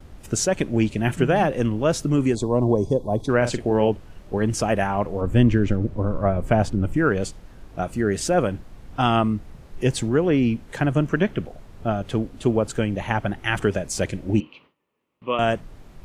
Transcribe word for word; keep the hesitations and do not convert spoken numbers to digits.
the second week, and after that, unless the movie is a runaway hit like Jurassic World or Inside Out or Avengers or, or uh, Fast and the Furious, uh, Furious seven, um, it's really kind of unpredictable uh, to to what's going to happen after that second week. But